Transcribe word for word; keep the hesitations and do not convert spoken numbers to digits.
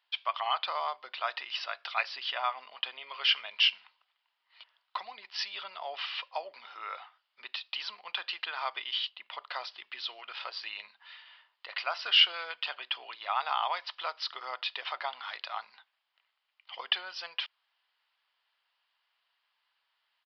Als Berater begleite ich seit dreißig Jahren unternehmerische Menschen. Kommunizieren auf Augenhöhe. Mit diesem Untertitel habe ich die Podcast-Episode versehen. Der klassische territoriale Arbeitsplatz gehört der Vergangenheit an. Heute sind